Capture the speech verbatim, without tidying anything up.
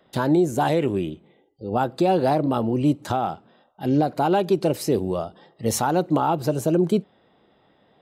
निशानी ज़ाहिर हुई, वाक़या गैर मामूली था, अल्लाह ताला की तरफ से हुआ, रिसालत में आप सल्लल्लाहु अलैहि वसल्लम की